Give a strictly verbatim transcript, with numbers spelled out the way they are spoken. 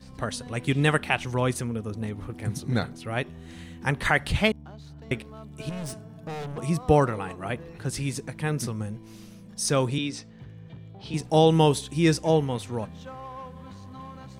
person. Like, you'd never catch Royce in one of those neighbourhood council meetings, no. right? And Carcetti, like, he's he's borderline, right? Because he's a councilman, so he's he's almost he is almost right.